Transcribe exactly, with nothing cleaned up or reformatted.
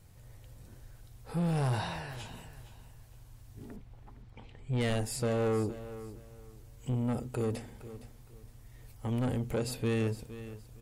Yeah, so not good. I'm not impressed with